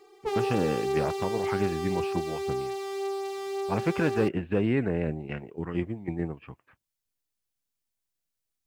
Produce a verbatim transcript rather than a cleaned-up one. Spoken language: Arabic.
باشا بيعتبروا حاجة زي دي مشروب وطني يعني. على فكرة زي زينا يعني يعني قريبين مننا مش أكتر.